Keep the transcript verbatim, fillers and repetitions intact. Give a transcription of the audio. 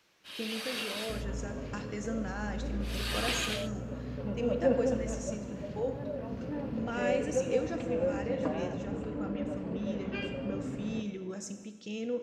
Tem muitas lojas a artesanais, tem muita decoração, tem muita coisa nesse centro do Porto, mas assim, eu já fui várias vezes, já fui com a minha família, já fui com meu filho, assim, pequeno,